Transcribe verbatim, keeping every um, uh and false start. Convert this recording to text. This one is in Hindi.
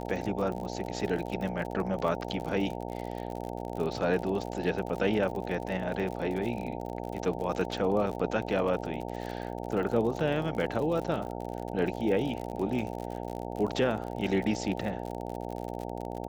पहली बार मुझसे किसी लड़की ने मेट्रो में बात की भाई, तो सारे दोस्त जैसे पता ही आपको कहते हैं अरे भाई भाई ये तो बहुत अच्छा हुआ, पता क्या बात हुई। तो लड़का बोलता है मैं बैठा हुआ था, लड़की आई बोली उठ जा ये लेडीज सीट है।